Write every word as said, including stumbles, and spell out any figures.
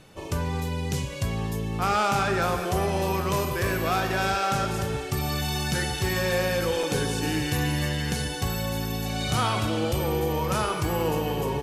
Ay, amor, no te vayas, te quiero decir, amor.